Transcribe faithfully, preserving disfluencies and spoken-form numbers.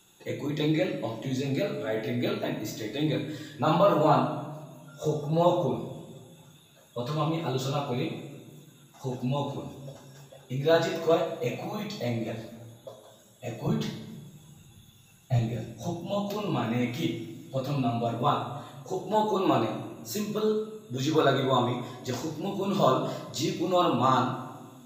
Acute angle, obtuse angle, right angle and straight angle. Number one, hukmo koon. Prothom ami alochona korim hukmo koon. Ingrajit koy acute angle. Acute angle. Hukmo koon mane ki? Prothom number one, hukmo koon mane simple বুজিব লাগিব আমি যে হukmo কোণ হল যি কোণৰ মান